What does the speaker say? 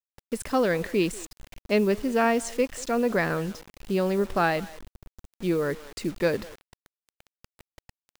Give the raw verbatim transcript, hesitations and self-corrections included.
His color increased, and with his eyes fixed on the ground, he only replied, "You are too good."